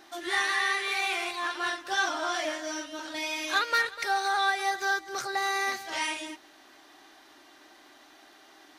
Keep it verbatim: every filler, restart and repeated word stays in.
amarka hooyadood maqleen